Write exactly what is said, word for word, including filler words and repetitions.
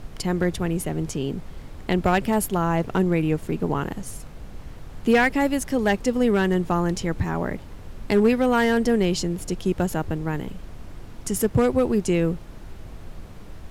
September twenty seventeen, and broadcast live on Radio Free Gowanus. The archive is collectively run and volunteer-powered, and we rely on donations to keep us up and running. To support what we do,